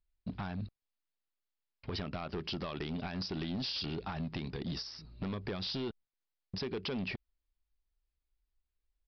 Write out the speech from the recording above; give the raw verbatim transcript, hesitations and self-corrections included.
安。我想大家都知道，临安是临时安定的意思，那么表示这个政权